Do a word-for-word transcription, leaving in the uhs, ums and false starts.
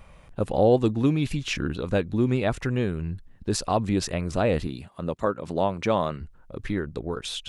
Of all the gloomy features of that gloomy afternoon, this obvious anxiety on the part of Long John appeared the worst.